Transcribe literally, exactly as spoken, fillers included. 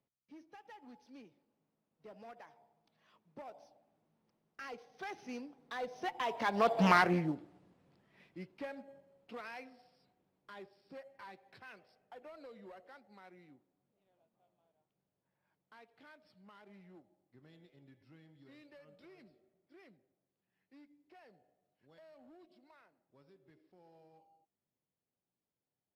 He started with me, the mother. But I faced him. I said, I cannot marry you. He came twice. I said, I can't. I don't know you. I can't marry you. I can't marry you. You mean in the dream? You in the dream. Dream. He came. When, a huge man. Was it before